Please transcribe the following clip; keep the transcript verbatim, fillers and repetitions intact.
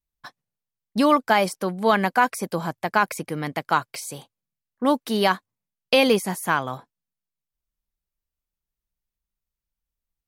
Julkaistu vuonna kaksituhattakaksikymmentäkaksi. Lukija Elisa Salo.